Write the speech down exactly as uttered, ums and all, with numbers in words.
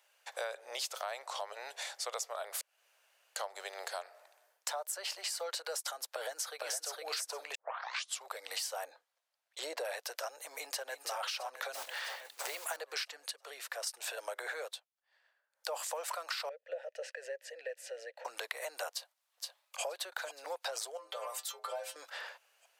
äh, nicht reinkommen, sodass man einen kaum gewinnen kann. Tatsächlich sollte das Transparenzregister ursprünglich zugänglich sein. Jeder hätte dann im Internet nachschauen können, wem eine bestimmte Briefkastenfirma gehört. Doch Wolfgang Schäuble hat das Gesetz in letzter Sekunde geändert. Heute können nur Personen darauf zugreifen,